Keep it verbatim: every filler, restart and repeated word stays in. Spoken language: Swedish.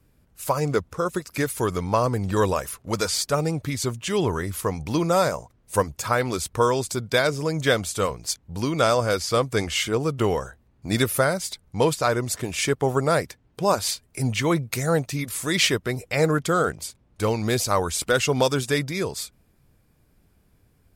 Find the perfect gift for the mom in your life with a stunning piece of jewelry from Blue Nile. From timeless pearls to dazzling gemstones, Blue Nile has something she'll adore. Need it fast? Most items can ship overnight. Plus, enjoy guaranteed free shipping and returns. Don't miss our special Mother's Day deals.